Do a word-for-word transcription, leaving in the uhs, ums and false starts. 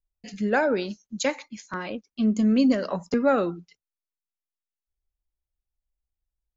The lorry jackified in the middle of the road.